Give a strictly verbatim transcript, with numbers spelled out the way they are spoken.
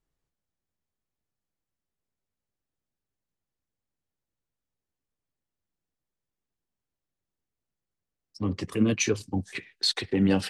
Donc, t'es très nature. Donc, ce que tu aimes bien